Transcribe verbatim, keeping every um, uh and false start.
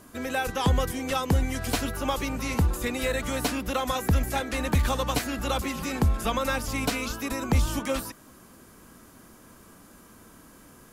Yirmilerde ama dünyanın yükü sırtıma bindi. Seni yere göğe sığdıramazdım, sen beni bir kalıba sığdırabildin. Zaman her şeyi değiştirirmiş şu göz